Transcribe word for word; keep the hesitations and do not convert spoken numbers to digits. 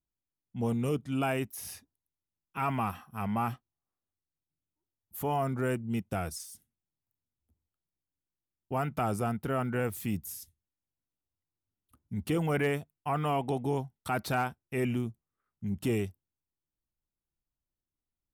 monolith ama ama four hundred meters, one thousand three hundred feet, nke nwere ọnụọgụgụ kacha elu nke